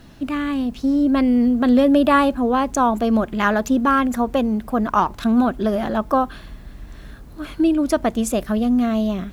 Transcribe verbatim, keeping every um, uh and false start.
ไม่ได้พี่มันมันเลื่อนไม่ได้เพราะว่าจองไปหมดแล้วแล้วที่บ้านเขาเป็นคนออกทั้งหมดเลยแล้วก็ไม่รู้จะปฏิเสธเขายังไงอ่ะ